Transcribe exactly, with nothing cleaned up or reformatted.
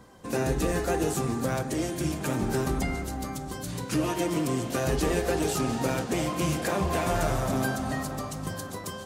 Baby, calm down.